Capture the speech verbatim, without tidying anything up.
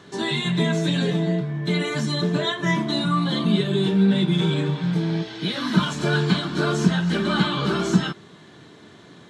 So you can feel it, it is impending doom, and yet it may be you. Imposter, imperceptible.